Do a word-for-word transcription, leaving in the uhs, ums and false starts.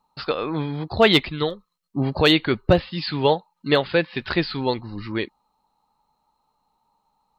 Parce que vous croyez que non, ou vous croyez que pas si souvent, mais en fait c'est très souvent que vous jouez.